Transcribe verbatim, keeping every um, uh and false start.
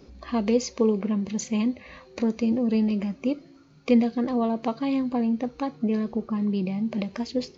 H B sepuluh gram persen, protein urin negatif. Tindakan awal apakah yang paling tepat dilakukan bidan pada kasus